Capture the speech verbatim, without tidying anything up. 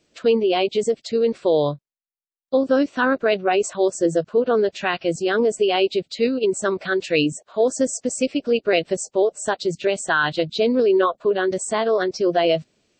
between the ages of two and four. Although thoroughbred race horses are put on the track as young as the age of two in some countries, horses specifically bred for sports such as dressage are generally not put under saddle until they are